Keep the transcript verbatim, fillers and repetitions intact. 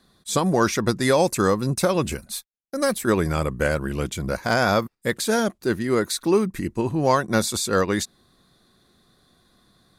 Some worship at the altar of intelligence. And that's really not a bad religion to have, except if you exclude people who aren't necessarily